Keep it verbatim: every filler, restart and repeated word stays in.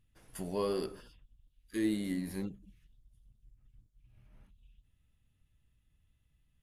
Pour, euh, eux, ils-